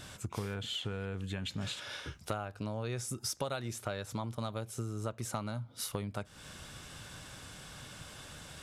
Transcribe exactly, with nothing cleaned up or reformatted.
Cykujesz wdzięczność. Tak, no jest spora lista jest, mam to nawet zapisane w swoim tak